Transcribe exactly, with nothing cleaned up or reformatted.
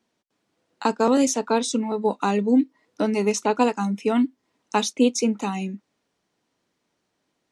Acaba de sacar su nuevo álbum donde destaca la canción "A Stitch in Time".